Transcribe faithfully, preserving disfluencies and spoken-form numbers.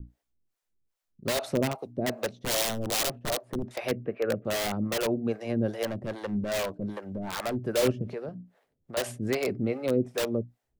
لا بصراحة كنت قاعد بتش... ما بعرفش اقعد ثابت في حتة كده، فعمال اقوم من هنا لهنا اكلم ده واكلم ده، عملت دوشة كده بس زهقت مني وقلت يلا